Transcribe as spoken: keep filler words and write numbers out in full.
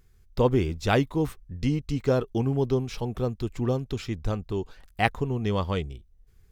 তবে জাইকোভ ডি টিকার অনুমোদন সংক্রান্ত চূড়ান্ত সিদ্ধান্ত এখনও নেওয়া হয়নি